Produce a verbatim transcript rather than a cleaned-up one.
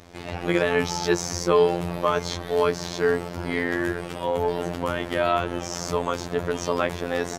Look at that, there's just so much moisture here. Oh my god, there's so much different selection. It's